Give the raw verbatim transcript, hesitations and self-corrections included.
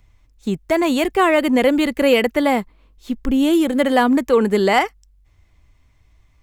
இத்தன இயற்கை அழகு நிரம்பியிருக்கிற இடத்துல இப்படியே இருந்துடலாம்னு தோணுதுல்ல.